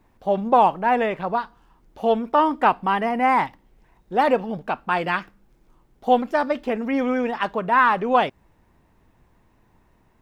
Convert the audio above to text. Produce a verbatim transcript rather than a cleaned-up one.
ผมบอกได้เลยครับว่าผมต้องกลับมาแน่ๆและเดี๋ยวผมกลับไปนะผมจะไปเขียนรีวิวใน Agoda ด้วย